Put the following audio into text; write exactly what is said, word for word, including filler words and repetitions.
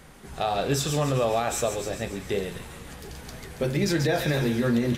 Uh, this was one of the last levels I think we did. But these are definitely your ninja